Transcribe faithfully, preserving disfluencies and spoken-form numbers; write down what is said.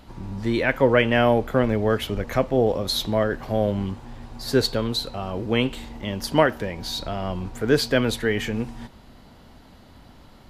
The Echo right now currently works with a couple of smart home systems, uh, Wink and SmartThings. Um, for this demonstration,